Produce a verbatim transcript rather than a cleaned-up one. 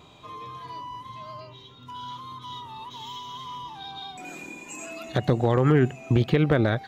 এত গরমের বিকেলবেলা